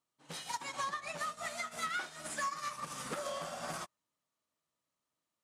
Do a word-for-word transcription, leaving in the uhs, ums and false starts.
Everybody open your mouth and say